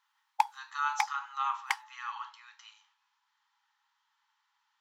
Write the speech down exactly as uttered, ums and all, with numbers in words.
The guards can't laugh when we are on duty.